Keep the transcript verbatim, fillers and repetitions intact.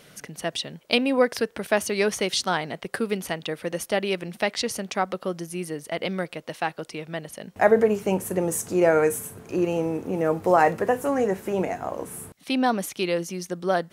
its conception. Amy works with Professor Josef Schlein at the Kuven Center for the Study of Infectious and Tropical Diseases at Immerich at the Faculty of Medicine. Everybody thinks that a mosquito is eating, you know, blood, but that's only the females. Female mosquitoes use the blood